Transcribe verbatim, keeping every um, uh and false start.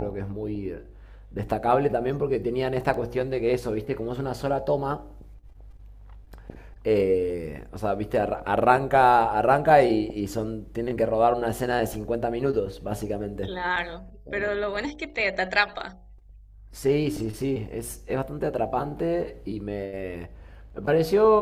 Creo que es muy destacable también porque tenían esta cuestión de que eso, ¿viste? Como es una sola toma, eh, o sea, ¿viste? Ar- Arranca, arranca y, y son, tienen que rodar una escena de cincuenta minutos, básicamente. Claro, pero lo bueno es que te, te atrapa. Sí, sí, sí, es, es bastante atrapante y me, me pareció